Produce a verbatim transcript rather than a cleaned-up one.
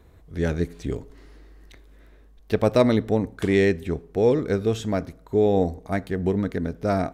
διαδίκτυο. Και πατάμε λοιπόν Create Your Poll. Εδώ σημαντικό, αν και μπορούμε και μετά